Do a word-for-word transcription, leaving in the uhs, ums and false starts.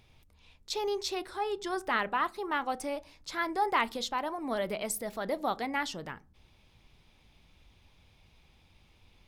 چنین چک‌هایی جز در برخی مقاطع چندان در کشورمون مورد استفاده واقع نشدن.